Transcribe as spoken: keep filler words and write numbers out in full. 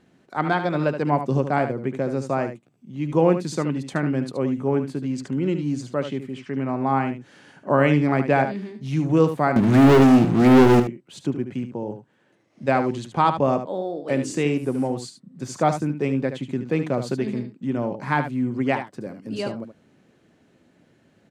I'm not going to let them off the hook either, because it's like you go into some of these tournaments or you go into these communities, especially if you're streaming online or anything like that, mm-hmm. you will find really, really stupid people that would just pop up Always. and say the most disgusting thing that you can think of so they can, you know, have you react to them in yep. some way.